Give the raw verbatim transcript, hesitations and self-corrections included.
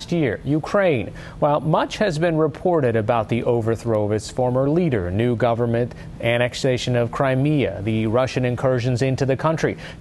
Year, Ukraine. While much has been reported about the overthrow of its former leader, new government, annexation of Crimea, the Russian incursions into the country,